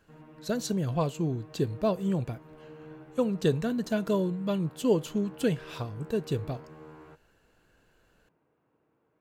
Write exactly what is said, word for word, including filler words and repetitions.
三十秒话术简报应用版，用简单的架构帮你做出最好的简报。